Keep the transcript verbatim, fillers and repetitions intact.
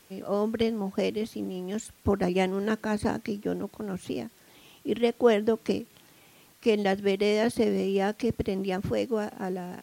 hombres, mujeres y niños por allá en una casa que yo no conocía. Y recuerdo que, que en las veredas se veía que prendían fuego a, a, la,